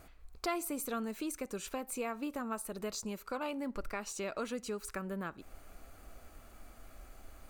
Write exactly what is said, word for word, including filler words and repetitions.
Cześć, z tej strony Fisker Szwecja. Witam Was serdecznie w kolejnym podcaście o życiu w Skandynawii.